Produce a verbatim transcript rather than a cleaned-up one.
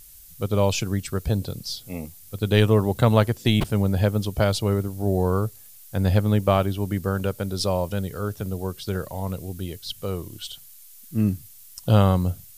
but that all should reach repentance. Mm. But the day of the Lord will come like a thief, and when the heavens will pass away with a roar, and the heavenly bodies will be burned up and dissolved, and the earth and the works that are on it will be exposed. Mm. Um,